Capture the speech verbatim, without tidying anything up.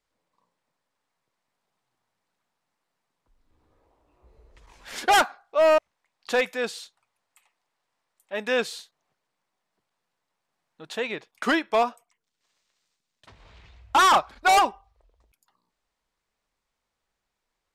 Ah! Oh! Take this. And this. No, take it. Creeper! Ah! No!